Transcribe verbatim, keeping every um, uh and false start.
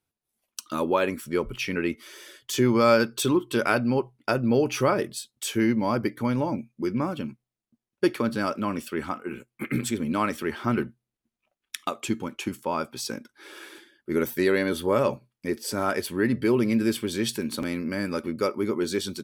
uh, waiting for the opportunity to uh, to look to add more add more trades to my Bitcoin long with margin. Bitcoin's now at ninety-three hundred. excuse me, ninety-three hundred, up two point two five percent. We've got Ethereum as well. It's uh, it's really building into this resistance. I mean, man, like we've got we got resistance at